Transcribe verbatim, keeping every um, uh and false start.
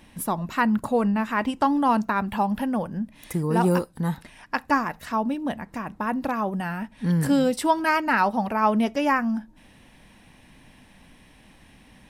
สองพัน คนนะคะที่ต้องนอนตามท้องถนนถือว่าเยอะนะอากาศเขาไม่เหมือนอากาศบ้านเรานะคือช่วงหน้าหนาวของเราเนี่ยก็ยัง